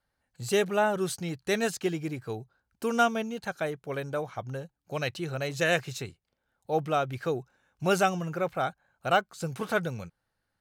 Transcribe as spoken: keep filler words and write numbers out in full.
जेब्ला रुसनि टेनिस गेलेगिरिखौ टुर्नामेन्टनि थाखाय पलेन्डआव हाबनो गनायथि होनाय जायाखिसै अब्ला बिखौ मोजां मोनग्राफ्रा राग जोंफ्रुथारदोंमोन।